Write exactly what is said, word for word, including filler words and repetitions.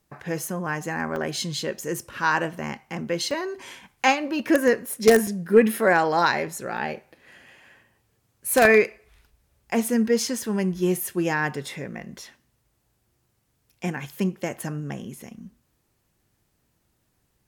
personal lives and our relationships as part of that ambition, and because it's just good for our lives, right? So as ambitious women, yes, we are determined. And I think that's amazing.